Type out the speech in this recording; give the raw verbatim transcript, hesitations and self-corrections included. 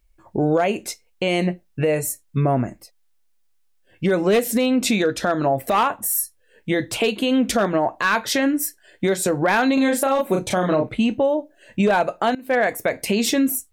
right in this moment. You're listening to your terminal thoughts. You're taking terminal actions. You're surrounding yourself with terminal people. You have unfair expectations.